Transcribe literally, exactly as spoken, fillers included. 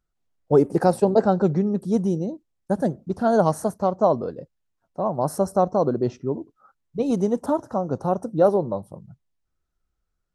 O aplikasyonda kanka günlük yediğini zaten bir tane de hassas tartı al böyle. Tamam mı? Hassas tartı al böyle beş kiloluk. Ne yediğini tart kanka. Tartıp yaz ondan sonra.